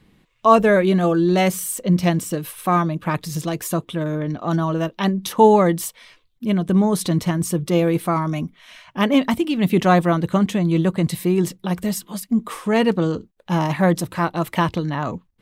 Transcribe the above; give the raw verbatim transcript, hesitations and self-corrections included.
other, you know, less intensive farming practices like suckler and, and all of that, and towards, you know, the most intensive dairy farming. And I think even if you drive around the country and you look into fields, like there's most incredible uh, herds of ca- of cattle now.